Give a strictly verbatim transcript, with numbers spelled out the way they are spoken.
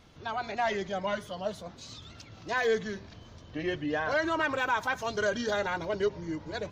Na one na ye gi am oiso oiso. Nya ye gi. Do you be ya? When your man about five hundred here na na one ekwu ekwu.